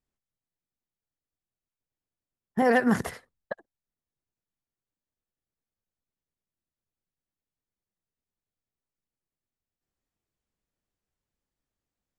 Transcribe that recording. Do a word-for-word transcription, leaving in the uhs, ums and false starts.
Eh, ma-